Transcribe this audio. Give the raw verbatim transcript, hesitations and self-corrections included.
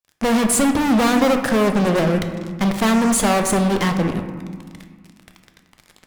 They had simply rounded a curve in the road and found themselves in the avenue.